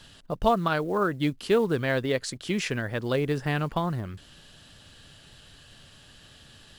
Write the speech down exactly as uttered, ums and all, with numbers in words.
Upon my word, you killed him ere the executioner had laid his hand upon him.